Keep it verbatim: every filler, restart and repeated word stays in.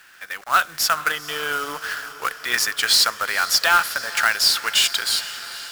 And they want somebody new. What, is it just somebody on staff and they're trying to switch to